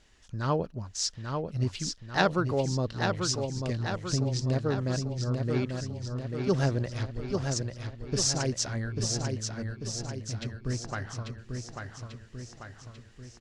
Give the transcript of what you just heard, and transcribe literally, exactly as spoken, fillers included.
Now at once, now at and if you now ever go muddling ever go again, things never met nor made, you'll have an apple, you'll have an apple, besides iron, besides iron, besides, and you'll break my heart, break my heart, break my heart.